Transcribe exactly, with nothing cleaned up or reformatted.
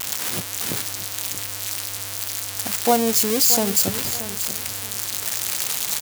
А в планете есть солнце?